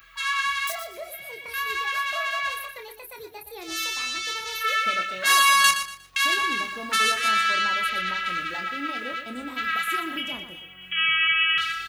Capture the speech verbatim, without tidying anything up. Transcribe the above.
Pero claro que no. Solo mira cómo voy a transformar esta imagen en blanco y negro en una habitación brillante.